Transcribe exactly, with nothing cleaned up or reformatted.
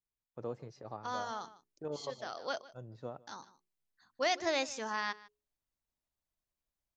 我都挺喜欢的。嗯，就，是的，我，嗯，你说，嗯，我也特别喜欢。